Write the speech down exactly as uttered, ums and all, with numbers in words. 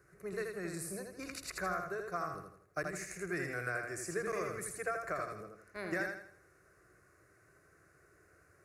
Millet Meclisi'nin ilk çıkardığı kanun. Ali Şükrü Bey'in önergesiyle bir müskilat kanunu. Hı. Yani